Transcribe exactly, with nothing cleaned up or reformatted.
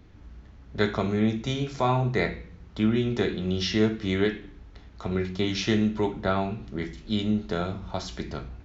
the community found that during the initial period communication broke down within the hospital